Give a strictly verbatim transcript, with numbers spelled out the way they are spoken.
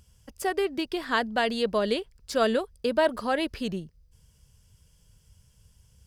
বাচ্চাদের দিকে হাত বাড়িয়ে বলে, চলো, এবার ঘরে ফিরি।